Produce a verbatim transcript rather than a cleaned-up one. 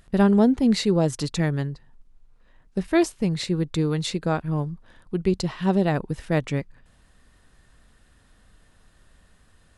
But on one thing she was determined. The first thing she would do when she got home would be to have it out with Frederick.